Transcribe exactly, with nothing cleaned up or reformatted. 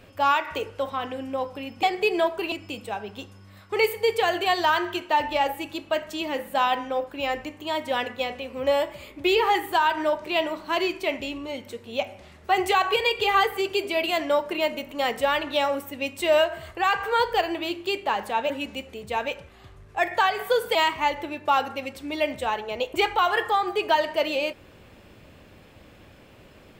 Card ते तुहानू नौकरी देण दी नौकरी दित्ती जावेगी। हुण इस दे चलदे ऐलान किया गया सी कि पच्ची हज़ार नौकरियां दित्तियां जाणगियां ते हुण बीस हज़ार नौकरियां नू हरी झंडी मिल चुकी है। पंजाबियों ने कहा सी कि जड़ियां नौकरियां दित्तियां जाणगियां उस विच राखवांकरण भी किया जावे ही दित्ती जावे। अड़तालीस सौ से हैल्थ विभाग दे विच मिलन जा रही ने। जे पावरकॉम की गल करिए